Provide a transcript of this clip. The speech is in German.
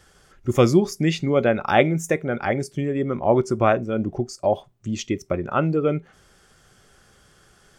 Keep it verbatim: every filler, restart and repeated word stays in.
Du versuchst nicht nur deinen eigenen Stack und dein eigenes Turnierleben im Auge zu behalten, sondern du guckst auch, wie steht es bei den anderen.